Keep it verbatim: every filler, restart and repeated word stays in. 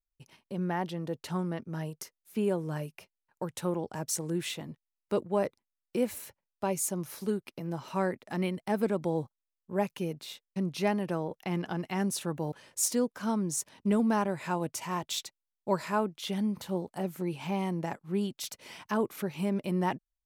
imagined atonement might feel like, or total absolution. But what if, by some fluke in the heart, an inevitable wreckage, congenital and unanswerable, still comes, no matter how attached, or how gentle every hand that reached out for him in that